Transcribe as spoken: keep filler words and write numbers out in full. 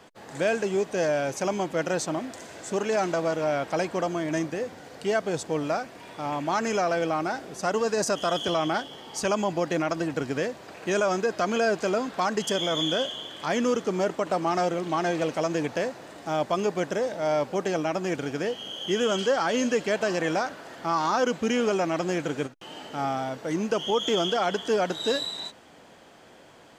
World youth silambam ஃபெடரேஷனும் Suruli ஆண்டவர் கலைக்கூடமும் இணைந்து கியாபே ஸ்கூலில் மாநில அளவிலான சர்வதேச தரத்திலான சிலம்பம் போட்டி நடந்துக்கிட்டு இருக்குது. இதில் வந்து தமிழகத்திலும் பாண்டிச்சேரியிலிருந்து ஐநூறுக்கும் மேற்பட்ட மாணவர்கள் மாணவிகள் கலந்துக்கிட்டு பங்கு பெற்று போட்டிகள் நடந்துக்கிட்டு இருக்குது. இது வந்து ஐந்து கேட்டகரியில் ஆறு பிரிவுகளில் நடந்துக்கிட்டு இருக்குது. இப்போ இந்த போட்டி வந்து அடுத்து அடுத்து